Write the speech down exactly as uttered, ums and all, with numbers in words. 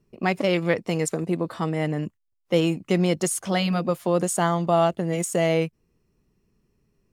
My favorite thing is when people come in and they give me a disclaimer before the sound bath and they say,